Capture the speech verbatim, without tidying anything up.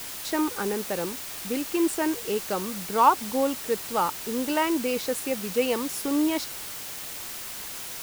शम् अनन्तरं विल्किन्सन् एकं ड्रॉप् गोल् कृत्वा इङ्ग्लेण्ड् देशस्य विजयं सुन्यश्